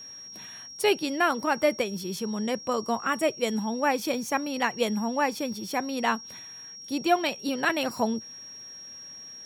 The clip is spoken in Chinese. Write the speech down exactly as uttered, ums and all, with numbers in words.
最近咱有看在电视新闻咧报讲，啊，这远红外线啥物啦？远红外线是啥物啦？其中呢，因为咱的红